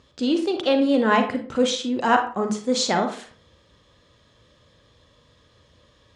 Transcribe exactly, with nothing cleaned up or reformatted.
Do you think Emmy and I could push you up onto the shelf?